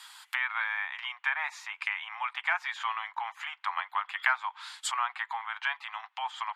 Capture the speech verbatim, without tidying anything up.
per gli interessi che in molti casi sono in conflitto, ma in qualche caso sono anche convergenti, non possono